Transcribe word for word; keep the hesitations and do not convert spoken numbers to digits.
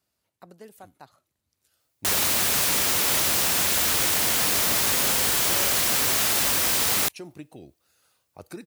Абдель-Фаттах. В чем прикол? Открыть